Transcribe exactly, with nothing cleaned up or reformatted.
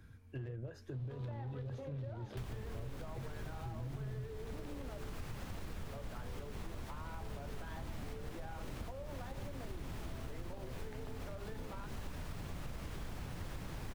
Les vastes baies dans l'élévation du vaisseau